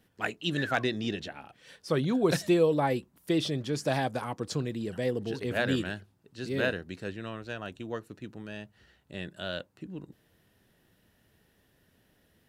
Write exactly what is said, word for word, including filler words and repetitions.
Like, even if I didn't need a job. So you were still like fishing just to have the opportunity available just if better, needed. Man. Just yeah. better because you know what I'm saying? Like you work for people, man, and uh, people